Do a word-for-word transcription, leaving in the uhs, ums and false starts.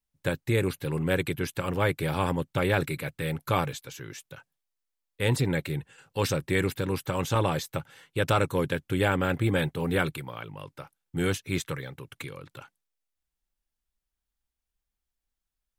että tiedustelun merkitystä on vaikea hahmottaa jälkikäteen kahdesta syystä. Ensinnäkin osa tiedustelusta on salaista ja tarkoitettu jäämään pimentoon jälkimaailmalta, myös historiantutkijoilta.